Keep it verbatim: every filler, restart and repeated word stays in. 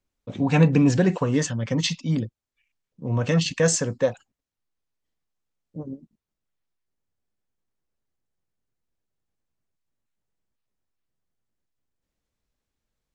وكانت بالنسبه لي كويسه، ما كانتش تقيله وما كانش كسر بتاع.